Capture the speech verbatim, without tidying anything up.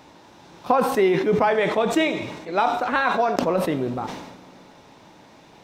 ข้อสี่คือ private coaching รับห้าคนคนละ สี่หมื่น บาท